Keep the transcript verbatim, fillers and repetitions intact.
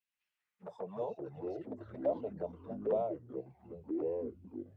נכון מאוד, אני מסכים איתך לגמרי, גם ט"ו באב.